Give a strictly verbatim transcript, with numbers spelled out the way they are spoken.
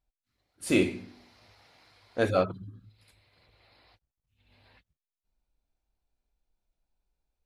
Sì, esatto.